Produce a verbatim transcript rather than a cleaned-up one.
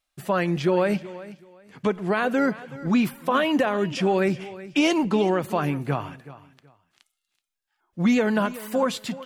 find joy, but rather we find our joy in glorifying God. We are not forced to